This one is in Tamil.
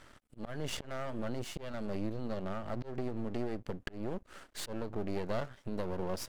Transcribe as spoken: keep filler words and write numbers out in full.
மனுஷனா மனுஷியா நம்ம இருந்தோம்னா அதோடைய முடிவை பற்றியும் சொல்லக்கூடியதா இந்த ஒரு வசனம்.